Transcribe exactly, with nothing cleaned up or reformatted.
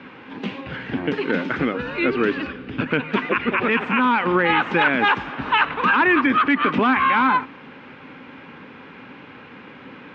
Yeah, no, that's racist. It's not racist. I didn't just pick the black guy.